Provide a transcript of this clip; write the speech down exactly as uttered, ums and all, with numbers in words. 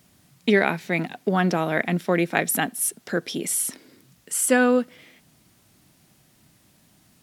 you're offering one dollar and forty-five cents per piece. So